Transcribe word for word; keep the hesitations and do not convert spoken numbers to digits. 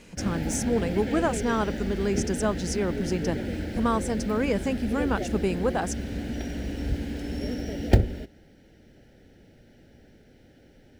Time this morning. Well, with us now out of the Middle East is Al Jazeera presenter Kamal Santamaria. Thank you very much for being with us.